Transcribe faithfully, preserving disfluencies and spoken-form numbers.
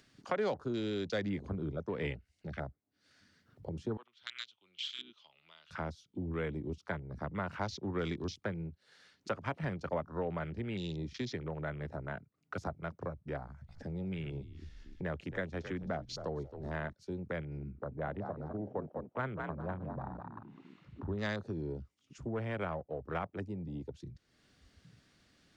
ข้อที่หกคือใจดีกับคนอื่นและตัวเองนะครับผมเชื่อว่าทุกท่านน่าจะคุ้นชื่อของมาคัสอูเรลิอุสกันนะครับมาคัสอูเรลิอุสเป็นจักรพรรดิแห่งจักรวรรดิโรมันที่มีชื่อเสียงโด่งดังในฐานะกษัตริย์นักปรัชญาทั้งยังมีแนวคิดการใช้ชีวิตแบบสโตอิกนะฮะซึ่งเป็นปรัชญาที่สอนให้ผู้คนอดกลั้นความยากลำบากพูดง่ายก็คือช่วยให้เราโอบรับและยินดีกับสิ่ง